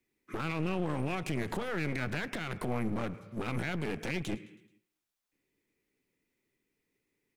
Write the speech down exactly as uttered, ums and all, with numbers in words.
I don't know where a walking aquarium got that kind of coin, but I'm happy to take it.